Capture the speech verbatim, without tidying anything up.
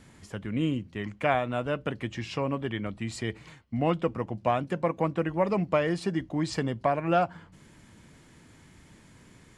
gli Stati Uniti e il Canada, perché ci sono delle notizie molto preoccupanti per quanto riguarda un paese di cui se ne parla